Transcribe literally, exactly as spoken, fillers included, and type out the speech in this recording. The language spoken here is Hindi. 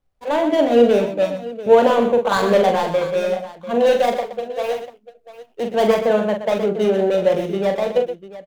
है ना, जो नहीं भेजते वो ना उनको काम में लगा देते हैं। हम ये कह सकते हैं इस वजह से हो सकता है क्योंकि उनमें गरीबी जाता है।